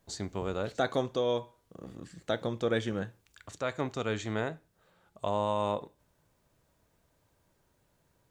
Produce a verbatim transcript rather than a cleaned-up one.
musím povedať. V takomto, v takomto režime. V takomto režime. Uh,